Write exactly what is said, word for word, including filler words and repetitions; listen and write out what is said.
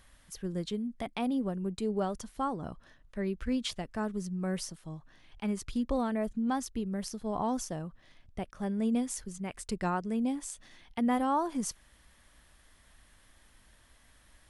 It's religion that anyone would do well to follow, for he preached that God was merciful, and his people on earth must be merciful also, that cleanliness was next to godliness, and that all his